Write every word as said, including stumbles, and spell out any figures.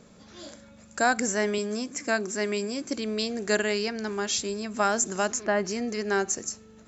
как заменить как заменить ремень грм на машине ваз двадцать один двенадцать